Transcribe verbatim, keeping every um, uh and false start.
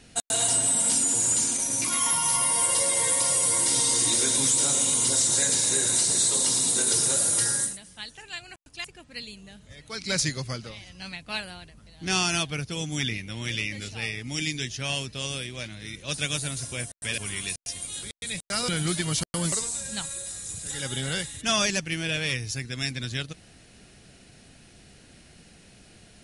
Nos faltaron algunos clásicos, pero lindo. Eh, ¿Cuál clásico faltó? Eh, no me acuerdo ahora. Pero... No, no, pero estuvo muy lindo, muy lindo. Sí, muy lindo el show, todo. Y bueno, y otra cosa no se puede esperar por la iglesia. ¿Bien estado en el último show en Córdoba? No. ¿Es la primera vez? No, es la primera vez, exactamente, ¿no es cierto?